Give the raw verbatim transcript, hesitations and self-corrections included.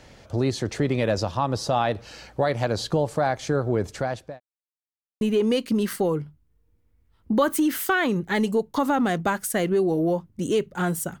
Police are treating it as a homicide. Wright had a skull fracture with trash bag. They make me fall. But he fine and he go cover my backside where wo wo, the ape answer.